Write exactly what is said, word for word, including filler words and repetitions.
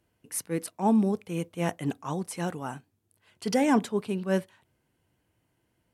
Experts on Mōtetea in Aotearoa. Today I'm talking with